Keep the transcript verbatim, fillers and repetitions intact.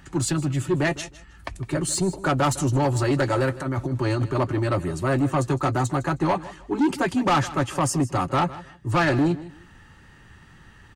por cento de free bet. Eu quero cinco cadastros novos aí da galera que está me acompanhando pela primeira vez. Vai ali, faz o teu cadastro na K T O. O link está aqui embaixo para te facilitar, tá? Vai ali.